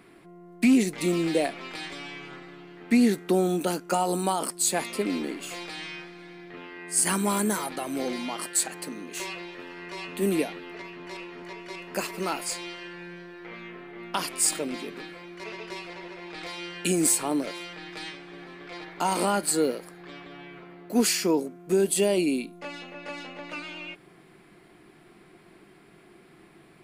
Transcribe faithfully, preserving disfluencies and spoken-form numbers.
bir dində, bir donda qalmaq çətinmiş. Zamanə adam olmaq çətinmiş. Dünya, qapını aç, at çıxım gedim. İnsanıq, ağacıq, quşuq, böcəyi,